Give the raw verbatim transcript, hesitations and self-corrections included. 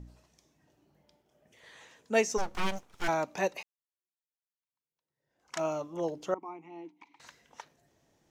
Nice little uh, pet uh, little turbine head.